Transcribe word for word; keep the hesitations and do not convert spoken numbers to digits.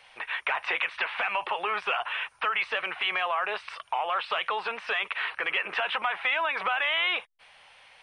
Got tickets to Femapalooza. thirty-seven female artists, all our cycles in sync. Gonna get in touch with my feelings, buddy!